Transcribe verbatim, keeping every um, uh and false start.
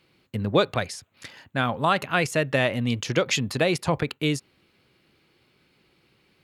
in the workplace. Now, like I said there in the introduction, today's topic is